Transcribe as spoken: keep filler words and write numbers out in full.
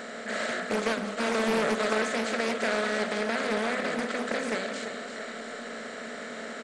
O valor, o valor sentimental é bem maior do que o presente.